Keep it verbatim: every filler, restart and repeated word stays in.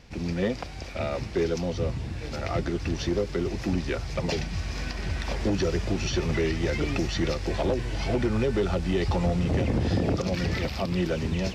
Dumne pela moza agricultura pela utulia também uja recursos yang be agricultura tu kalau how de não bel hadia econômica econômica família linha